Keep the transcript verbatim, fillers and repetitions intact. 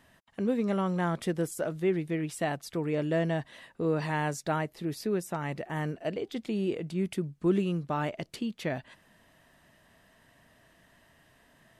And moving along now to this uh, very, very sad story. A learner who has died through suicide and allegedly due to bullying by a teacher.